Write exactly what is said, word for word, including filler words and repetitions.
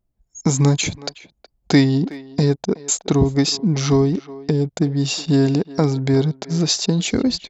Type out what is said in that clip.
Значит, ты — это строгость, Джой — это веселье, а Сбер — это застенчивость?